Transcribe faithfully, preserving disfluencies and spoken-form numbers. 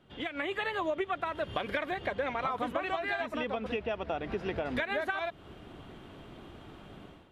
या नहीं करेंगे वो भी बता दे, बंद कर दे, कहते हमारा ऑफिस बंद कर दिया। इसलिए बंद किया, क्या बता रहे हैं, किस लिए करें?